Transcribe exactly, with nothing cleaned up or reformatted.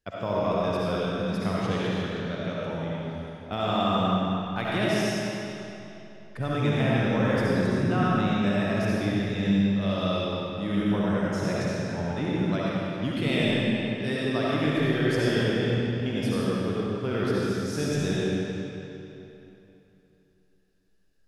I've thought about this, but this conversation brings it back up for me. Um, I guess coming and having an orgasm does not mean that it has to be the end of you and your partner having sex at the moment either. Like, you can, it, like, even if you're saying your penis or the clitoris is sensitive,